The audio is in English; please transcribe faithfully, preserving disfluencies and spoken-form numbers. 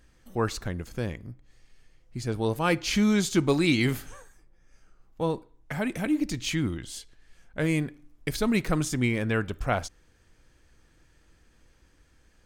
horse kind of thing. He says, well, if I choose to believe, well, how do you, how do you get to choose? I mean, if somebody comes to me and they're depressed,